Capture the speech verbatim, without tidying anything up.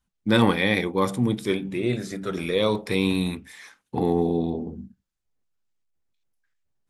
Não é, eu gosto muito dele- deles, Vitor e Léo, tem o.